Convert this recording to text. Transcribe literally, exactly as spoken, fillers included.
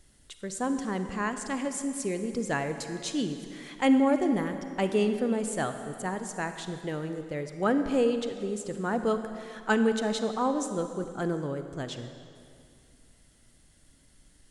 For some time past I have sincerely desired to achieve, and more than that, I gain for myself the satisfaction of knowing that there is one page, at least, of my book on which I shall always look with unalloyed pleasure.